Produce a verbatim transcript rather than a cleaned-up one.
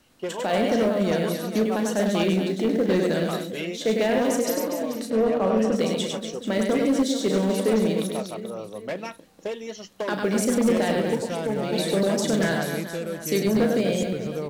quarenta e nove anos e o passageiro de trinta e dois anos chegaram a ser socorridos no local do acidente, mas não resistiram aos ferimentos. A polícia militar e os bombeiros foram acionados. Segundo a P M,